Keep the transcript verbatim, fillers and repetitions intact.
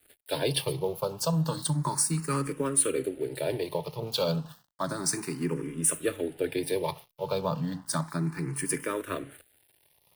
解除部分針對中國施加嘅關稅嚟到緩解美國嘅通脹。拜登星期二六月二十一號對記者話：我計劃與習近平主席交談。